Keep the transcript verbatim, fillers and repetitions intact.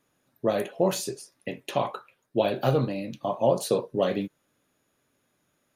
ride horses and talk while other men are also riding.